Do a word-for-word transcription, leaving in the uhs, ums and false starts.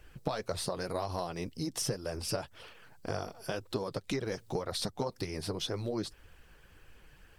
paikassa oli rahaa, niin itsellensä ää, tuota kirjekuoressa kotiin semmoisen muist